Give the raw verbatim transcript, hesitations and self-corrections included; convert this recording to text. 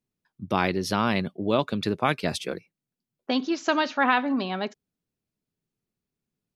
by Design. Welcome to the podcast, Jody. Thank you so much for having me. I'm excited.